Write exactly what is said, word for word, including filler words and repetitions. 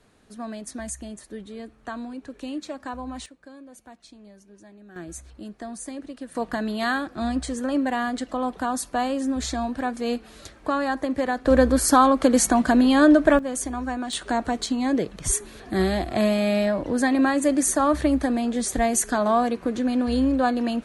Os momentos mais quentes do dia está muito quente e acabam machucando as patinhas dos animais. Então, sempre que for caminhar, antes lembrar de colocar os pés no chão para ver qual é a temperatura do solo que eles estão caminhando, para ver se não vai machucar a patinha deles. É, é, os animais eles sofrem também de estresse calórico, diminuindo a alimentação